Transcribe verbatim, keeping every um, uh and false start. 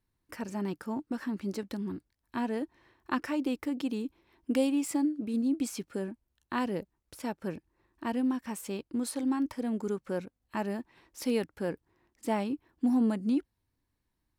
खारजानायखौ बोखांफिनजोबदोंमोन आरो आखाइ दैखोगिरि गैरीसन, बिनि बिसिफोर आरो फिसाफोर आरो माखासे मुसलमान धोरोमगुरुफोर आरो सैयदफोर, जाय मुहम्मदनि